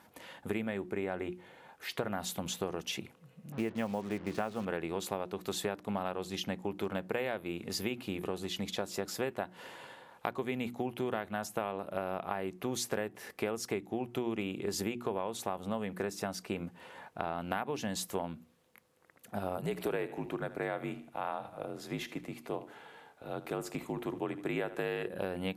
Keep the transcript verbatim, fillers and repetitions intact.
V Ríme ju prijali v štrnástom storočí. Je dňom modlitby za zomrelých. Oslava tohto sviatku mala rozličné kultúrne prejavy, zvyky v rozličných častiach sveta. Ako v iných kultúrach nastal aj tu stred keltskej kultúry, zvykov a oslav s novým kresťanským náboženstvom. Niektoré kultúrne prejavy a zvyšky týchto keltských kultúr boli prijaté,